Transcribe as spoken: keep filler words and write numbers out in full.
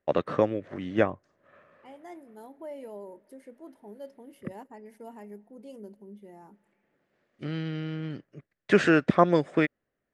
考的科目不一样。哎，那你们会有就是不同的同学，还是说还是固定的同学啊？嗯，就是他们会。